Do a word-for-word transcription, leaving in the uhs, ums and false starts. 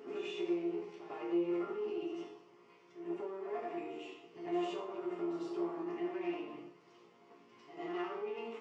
pushing by day from the heat, and for refuge and a shelter from the storm and rain. And now reading